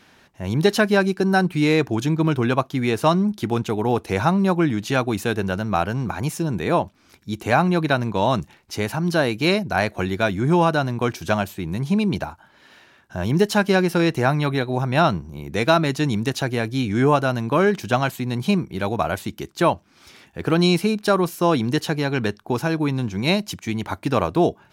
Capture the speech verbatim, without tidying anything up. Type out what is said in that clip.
임대차 계약이 끝난 뒤에 보증금을 돌려받기 위해선 기본적으로 대항력을 유지하고 있어야 된다는 말은 많이 쓰는데요. 이 대항력이라는 건 제삼자에게 나의 권리가 유효하다는 걸 주장할 수 있는 힘입니다. 임대차 계약에서의 대항력이라고 하면 내가 맺은 임대차 계약이 유효하다는 걸 주장할 수 있는 힘이라고 말할 수 있겠죠. 그러니 세입자로서 임대차 계약을 맺고 살고 있는 중에 집주인이 바뀌더라도